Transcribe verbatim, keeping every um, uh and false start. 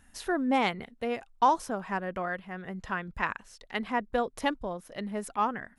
As for men, they also had adored him in time past, and had built temples in his honor.